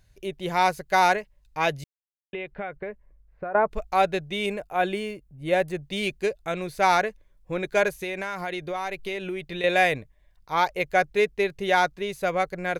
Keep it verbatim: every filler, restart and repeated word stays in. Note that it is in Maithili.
इतिहासकार आ जीवन लेखक शरफ अद-दीन अली यज़दीक अनुसार हुनकर सेना हरिद्वारकेँ लूटि लेलनि आ एकत्रित तीर्थयात्री सभक नर्तकी देखबाक लेल ओतय पहुँचि गेल।